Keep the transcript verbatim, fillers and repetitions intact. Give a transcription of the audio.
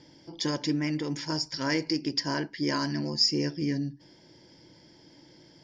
Das Sortiment umfasst drei Digital-Piano-Serien.